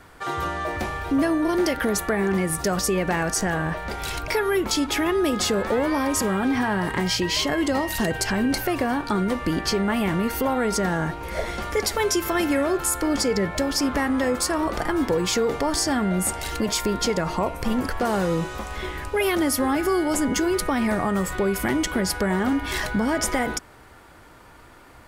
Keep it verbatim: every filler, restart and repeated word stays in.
No wonder Chris Brown is dotty about her. Karrueche Tran made sure all eyes were on her as she showed off her toned figure on the beach in Miami, Florida. The twenty-five-year-old sported a dotty bandeau top and boy short bottoms, which featured a hot pink bow. Rihanna's rival wasn't joined by her on-off boyfriend Chris Brown, but that